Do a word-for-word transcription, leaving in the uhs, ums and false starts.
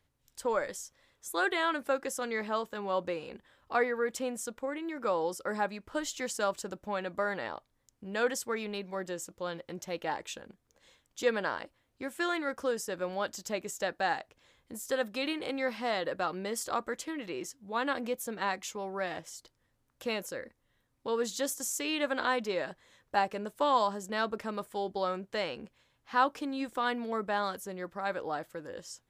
Taurus, slow down and focus on your health and well-being. Are your routines supporting your goals, or have you pushed yourself to the point of burnout? Notice where you need more discipline and take action. Gemini, you're feeling reclusive and want to take a step back. Instead of getting in your head about missed opportunities, why not get some actual rest? Cancer, what was just a seed of an idea back in the fall has now become a full-blown thing. How can you find more balance in your private life for this?